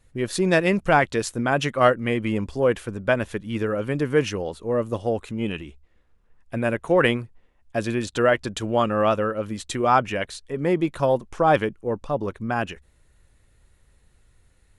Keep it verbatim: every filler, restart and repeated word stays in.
We have seen that in practice, the magic art may be employed for the benefit either of individuals or of the whole community, and that according as it is directed to one or other of these two objects, it may be called private or public magic.